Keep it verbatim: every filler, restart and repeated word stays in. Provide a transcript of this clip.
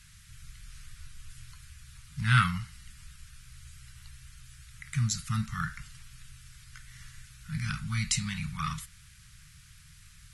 Now comes the fun part. I got way too many wild